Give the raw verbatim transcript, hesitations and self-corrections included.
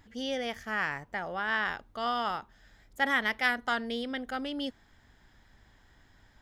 พี่เลยค่ะแต่ว่าก็สถานการณ์ตอนนี้มันก็ไม่มี